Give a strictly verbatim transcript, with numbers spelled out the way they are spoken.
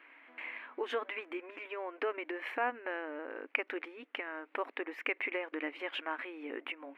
Aujourd'hui, des millions d'hommes et de femmes euh, catholiques euh, portent le scapulaire de la Vierge Marie euh, du Mont